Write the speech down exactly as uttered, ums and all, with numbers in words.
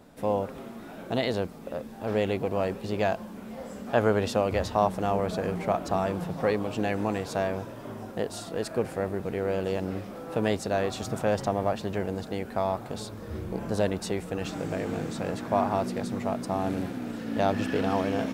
Forward. And it is a, a really good way because you get, everybody sort of gets half an hour or so of track time for pretty much no money, so it's, it's good for everybody really. And for me today, it's just the first time I've actually driven this new car because there's only two finished at the moment, so it's quite hard to get some track time, and yeah, I've just been out in it.